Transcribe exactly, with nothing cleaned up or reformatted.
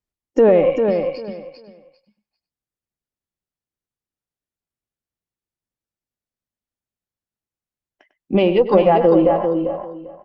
对对对，每个国家都有。